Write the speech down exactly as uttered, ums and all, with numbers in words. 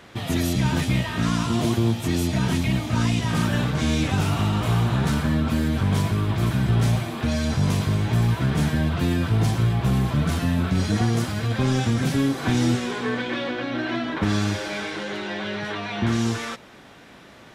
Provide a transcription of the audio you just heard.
Just gotta get out, just gotta get right out of here.